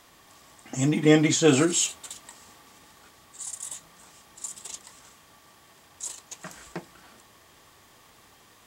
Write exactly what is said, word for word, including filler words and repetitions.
handy dandy scissors.